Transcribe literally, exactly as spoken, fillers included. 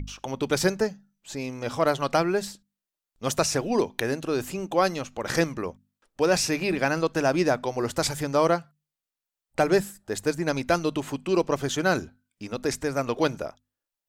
como tu presente, sin mejoras notables? ¿No estás seguro que dentro de cinco años, por ejemplo, puedas seguir ganándote la vida como lo estás haciendo ahora? Tal vez te estés dinamitando tu futuro profesional y no te estés dando cuenta.